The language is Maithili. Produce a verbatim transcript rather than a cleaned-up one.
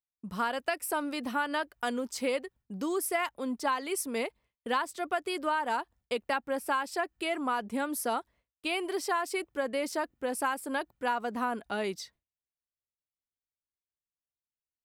भारतक संविधानक अनुच्छेद दू सए उनचालिस मे राष्ट्रपति द्वारा एकटा प्रशासक केर माध्यमसँ केन्द्र शासित प्रदेशक प्रशासनक प्रावधान अछि।